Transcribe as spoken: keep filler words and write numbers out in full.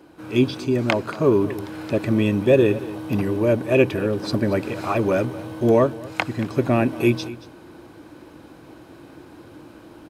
H T M L code that can be embedded in your web editor, something like iWeb, or you can click on H T M L